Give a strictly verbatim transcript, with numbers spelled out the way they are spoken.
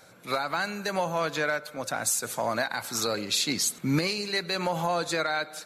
روند مهاجرت متاسفانه افزایشی است. میل به مهاجرت